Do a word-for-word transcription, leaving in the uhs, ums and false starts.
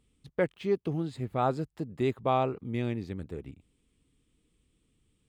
پٮ۪ٹھ چھِ تہنٛز حفاظت تہٕ دیکھ بھال میٲنۍ ذمہٕ وٲری۔